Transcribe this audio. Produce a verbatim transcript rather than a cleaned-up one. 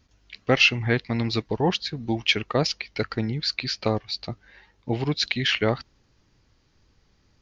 Першим гетьманом запорожців був черкаський та канівський староста, овруцький шляхтич